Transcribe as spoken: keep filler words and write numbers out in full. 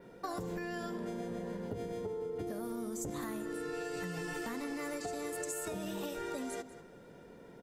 Those heights, I never find another chance to say hey, things.